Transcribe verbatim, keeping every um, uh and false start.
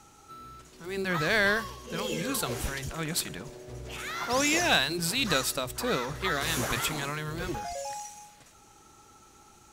I mean, they're there. They don't use them for anything. Oh, yes, you do. Oh, yeah, and Z does stuff, too. Here, I am bitching. I don't even remember.